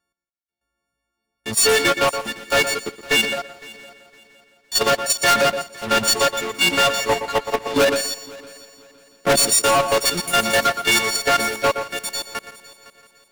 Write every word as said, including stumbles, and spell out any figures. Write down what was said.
Press the start button and then